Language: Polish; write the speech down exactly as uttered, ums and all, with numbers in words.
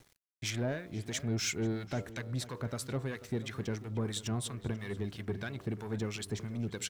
źle, jesteśmy już y, tak, tak blisko katastrofy, jak twierdzi chociażby Boris Johnson, premier Wielkiej Brytanii, który powiedział, że jesteśmy minutę przed